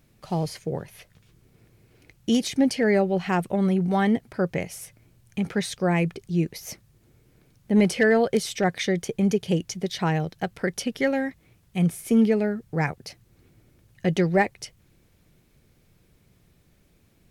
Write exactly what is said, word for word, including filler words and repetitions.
calls forth. Each material will have only one purpose and prescribed use. The material is structured to indicate to the child a particular and singular route, a direct